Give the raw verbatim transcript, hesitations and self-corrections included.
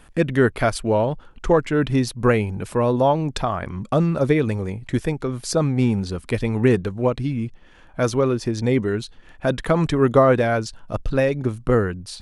Edgar Caswall tortured his brain for a long time, unavailingly, to think of some means of getting rid of what he, as well as his neighbors, had come to regard as a plague of birds.